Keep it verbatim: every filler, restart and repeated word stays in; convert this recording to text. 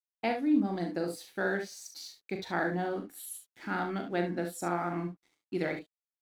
every moment, those first guitar notes come when the song either I